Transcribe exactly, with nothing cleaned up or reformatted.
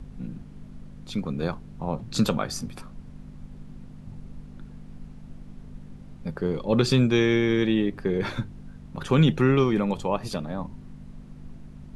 음, 친구인데요. 어, 진짜 맛있습니다. 네, 그 어르신들이 그 막 조니 블루 이런 거 좋아하시잖아요.